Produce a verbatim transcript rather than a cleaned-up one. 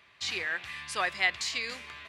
year. So I've had two